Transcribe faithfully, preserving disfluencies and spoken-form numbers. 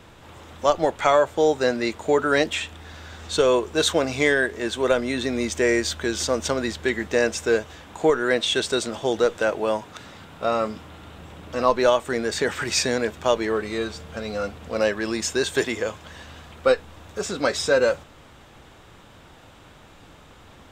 A lot more powerful than the quarter inch. So this one here is what I'm using these days, because on some of these bigger dents the quarter inch just doesn't hold up that well. Um, and I'll be offering this here pretty soon. It probably already is, depending on when I release this video. But this is my setup.